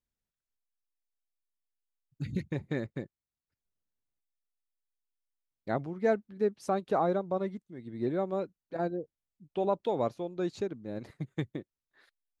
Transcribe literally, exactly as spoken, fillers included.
Ya burger bile sanki ayran bana gitmiyor gibi geliyor ama yani dolapta o varsa onu da içerim yani.